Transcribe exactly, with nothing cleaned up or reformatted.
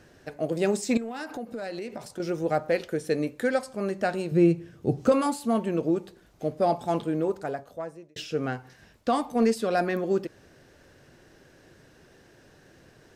On revient aussi loin qu'on peut aller, parce que je vous rappelle que ce n'est que lorsqu'on est arrivé au commencement d'une route qu'on peut en prendre une autre à la croisée des chemins. Tant qu'on est sur la même route